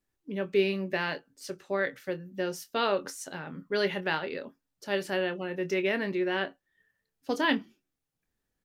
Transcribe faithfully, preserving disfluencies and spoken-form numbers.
you know, being that support for those folks um, really had value. So I decided I wanted to dig in and do that full time.